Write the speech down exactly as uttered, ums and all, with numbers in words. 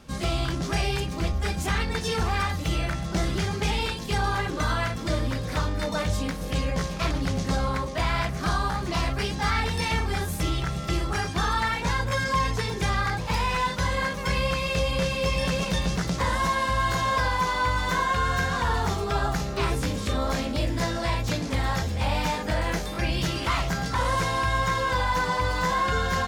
Think brave with the time that you have here. Will you make your mark? Will you conquer what you fear? And when you go back home, everybody there will see you were part of the legend of Everfree. Oh, oh, oh, as you join in the legend of Everfree. Hey! Oh,